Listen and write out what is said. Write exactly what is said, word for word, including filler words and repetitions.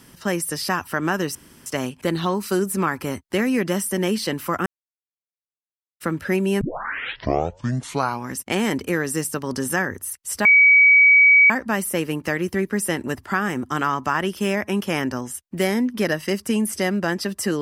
place to shop for Mother's Day than Whole Foods Market. They're your destination for un- from premium flowers and irresistible desserts. Start Start by saving thirty-three percent with Prime on all body care and candles. Then get a fifteen stem bunch of tulips